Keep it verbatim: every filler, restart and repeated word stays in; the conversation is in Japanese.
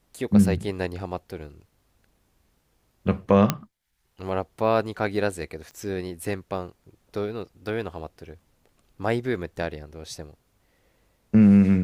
清香最うん。近何ハマっとるん？ラッパー。まあ、ラッパーに限らずやけど、普通に全般、どういうの、どういうのハマっとる？マイブームってあるやん、どうしても。うんうん